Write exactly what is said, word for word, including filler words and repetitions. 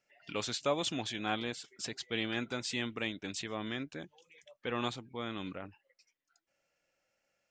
Los estados emocionales se experimentan siempre intensivamente, pero no se pueden nombrar.